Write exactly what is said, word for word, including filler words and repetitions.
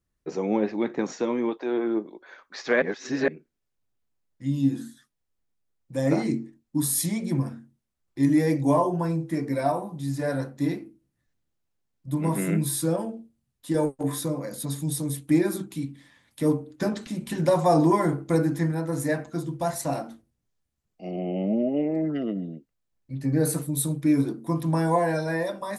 Um é a tensão e o outro é o stress. Isso. Daí, tá. O sigma, ele é igual a uma integral de zero a t de uma uhum. função que é o, são essas funções peso, que, que é o tanto que, que ele dá valor para determinadas épocas do passado. Hum. Entendeu? Essa função peso. Quanto maior ela é, mais